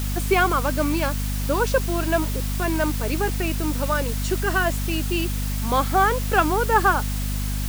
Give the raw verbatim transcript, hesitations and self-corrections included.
तस्याम् अवगम्य दोषपूर्णम् उत्पन्नं परिवर्तयितुं भवान् इच्छुकः अस्ति इति महान् प्रमोदः।